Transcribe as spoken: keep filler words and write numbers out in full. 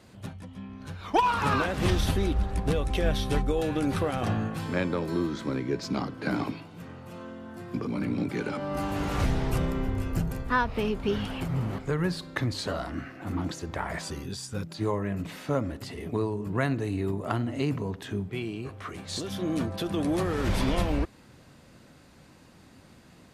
And at his feet, they'll cast their golden crown. Man don't lose when he gets knocked down, but when he won't get up. Ah, baby. There is concern amongst the diocese that your infirmity will render you unable to be a priest. Listen to the words long